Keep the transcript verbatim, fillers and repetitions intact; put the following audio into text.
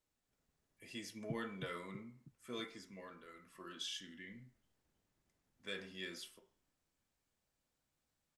he's more known. I feel like he's more known for his shooting than he is for